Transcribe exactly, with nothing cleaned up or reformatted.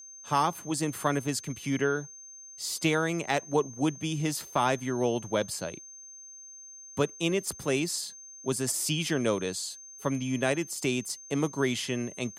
Hoff was in front of his computer, staring at what would be his five-year-old website. But in its place was a seizure notice from the United States Immigration and